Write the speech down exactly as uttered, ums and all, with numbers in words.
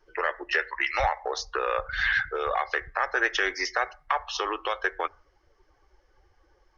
structura bugetului nu a fost uh, afectată, deci au existat absolut toate condiții